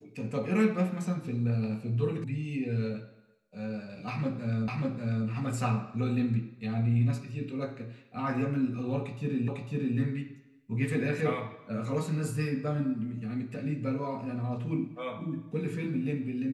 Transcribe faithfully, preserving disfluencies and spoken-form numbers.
طب طب ايه رايك بقى في مثلا في ال- في الدور اللي فيه آه، آه، احمد آه، احمد آه، محمد سعد اللي هو الليمبي. يعني ناس كتير تقول لك قعد يعمل ادوار كتير كتير الليمبي، وجه في الاخر اه. آه، خلاص الناس زهقت بقى من يعني من التقليد بقى، اللي هو يعني على طول اه. كل كل فيلم الليمبي الليمبي.